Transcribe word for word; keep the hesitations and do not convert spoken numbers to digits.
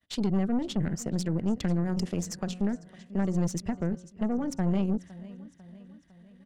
She did never mention her, said Mister Whitney, turning around to face his questioner. Not as Missus Pepper, never once by name.